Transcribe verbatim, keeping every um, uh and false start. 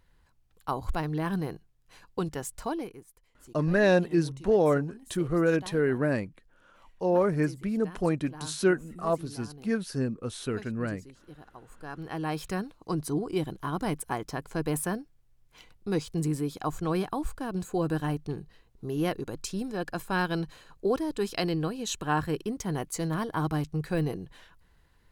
Auch beim Lernen. Und das Tolle ist, a man is born to hereditary rank, or his being appointed to certain offices gives him a certain rank. Möchten Sie sich Ihre Aufgaben erleichtern und so Ihren Arbeitsalltag verbessern? Möchten Sie sich auf neue Aufgaben vorbereiten, mehr über Teamwork erfahren oder durch eine neue Sprache international arbeiten können?